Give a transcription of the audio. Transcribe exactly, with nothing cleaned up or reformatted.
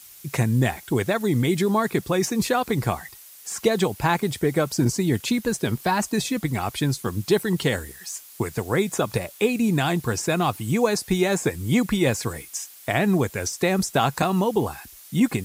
Connect with every major marketplace and shopping cart. Schedule package pickups and see your cheapest and fastest shipping options from different carriers, with rates up to eighty-nine percent off U S P S and U P S rates. And with the Stamps dot com mobile app, you can